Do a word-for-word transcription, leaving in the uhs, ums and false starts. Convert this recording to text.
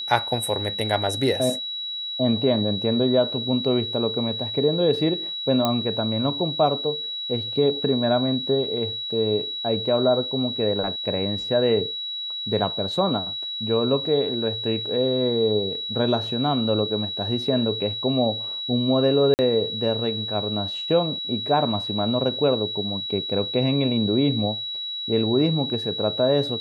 a conforme tenga más Eh, vidas. Entiendo, entiendo ya tu punto de vista. Lo que me estás queriendo decir, bueno, aunque también lo comparto, es que primeramente este, hay que hablar como que de la creencia de, de la persona. Yo lo que lo estoy eh, relacionando, lo que me estás diciendo, que es como un modelo de, de reencarnación y karma, si mal no recuerdo, como que creo que es en el hinduismo y el budismo que se trata de eso